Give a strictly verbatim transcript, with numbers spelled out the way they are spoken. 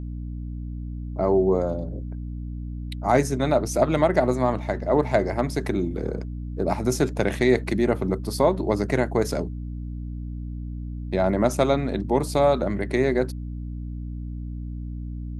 او آه، عايز ان انا بس قبل ما ارجع لازم اعمل حاجه. اول حاجه همسك ال... الاحداث التاريخيه الكبيره في الاقتصاد واذاكرها كويس قوي. يعني مثلا البورصه الامريكيه جت